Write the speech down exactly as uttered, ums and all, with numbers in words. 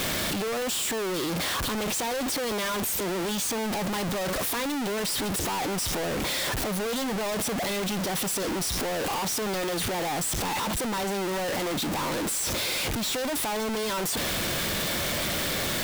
yours truly. I'm excited to announce the releasing of my book, Finding Your Sweet Spot in Sport, Avoiding Relative Energy Deficit in Sport, also known as R E D S, by optimizing your energy balance. Be sure to follow me on